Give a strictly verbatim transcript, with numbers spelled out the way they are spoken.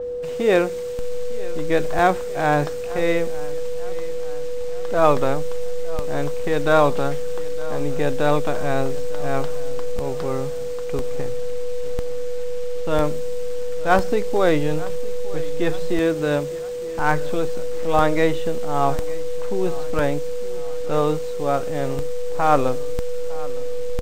Here you get F as K delta and K delta, and you get delta as F over two K. So that's the equation which gives you the actual elongation of two springs, those who are in parallel.